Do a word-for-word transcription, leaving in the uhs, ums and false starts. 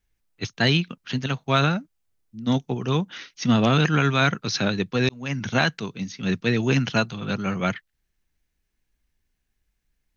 Está ahí frente a la jugada, no cobró, encima va a verlo al V A R, o sea, después de un buen rato, encima, después de buen rato va a verlo al V A R.